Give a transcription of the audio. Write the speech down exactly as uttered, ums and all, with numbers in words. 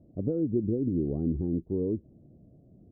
A very good day to you. I'm Hank Gross.